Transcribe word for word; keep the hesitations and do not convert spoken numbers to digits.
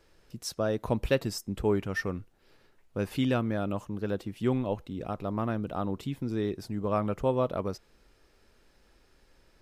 die zwei komplettesten Torhüter schon. Weil viele haben ja noch einen relativ jungen, auch die Adler Mannheim mit Arno Tiefensee ist ein überragender Torwart, aber es